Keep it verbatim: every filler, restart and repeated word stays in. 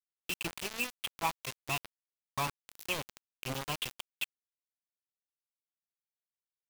He continued to practice medicine while still in the legislature.